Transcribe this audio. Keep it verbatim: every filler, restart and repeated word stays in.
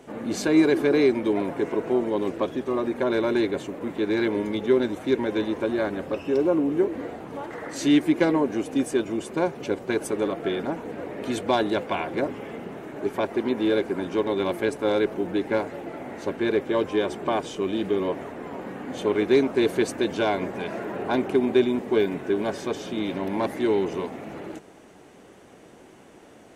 I sei referendum che propongono il Partito Radicale e la Lega, su cui chiederemo un milione di firme degli italiani a partire da luglio, significano giustizia giusta, certezza della pena, chi sbaglia paga, e fatemi dire che nel giorno della festa della Repubblica sapere che oggi è a spasso, libero, sorridente e festeggiante anche un delinquente, un assassino, un mafioso,